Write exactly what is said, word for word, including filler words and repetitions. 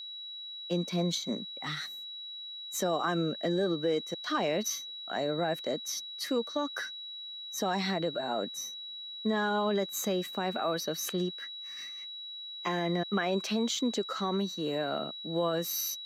intention. So I'm a little bit tired. I arrived at two o'clock. So I had about, now let's say five hours of sleep. And my intention to come here was